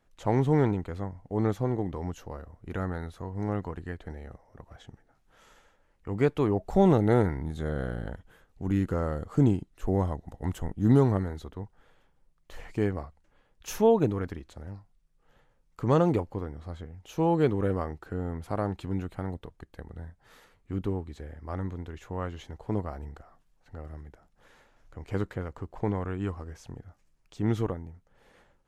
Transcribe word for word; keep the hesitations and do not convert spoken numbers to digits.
정송현님께서 오늘 선곡 너무 좋아요. 일하면서 흥얼거리게 되네요 라고 하십니다. 요게 또 요 코너는 이제 우리가 흔히 좋아하고 막 엄청 유명하면서도 되게 막 추억의 노래들이 있잖아요. 그만한 게 없거든요. 사실 추억의 노래만큼 사람 기분 좋게 하는 것도 없기 때문에 유독 이제 많은 분들이 좋아해 주시는 코너가 아닌가 생각을 합니다. 그럼 계속해서 그 코너를 이어가겠습니다. 김소라님,